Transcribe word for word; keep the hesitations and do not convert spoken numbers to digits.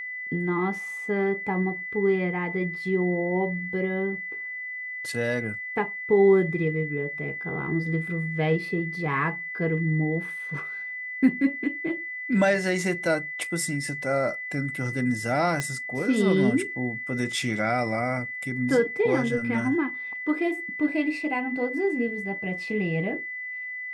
Nossa, tá uma poeirada de obra. Sério. Tá podre a biblioteca lá. Uns livros velhos cheios de ácaro, mofo. Mas aí você tá, tipo assim, você tá tendo que organizar essas coisas ou não? Sim, Tipo, poder tirar lá, porque tô tendo misericórdia, que né? arrumar. Porque, porque eles tiraram todos os livros da prateleira.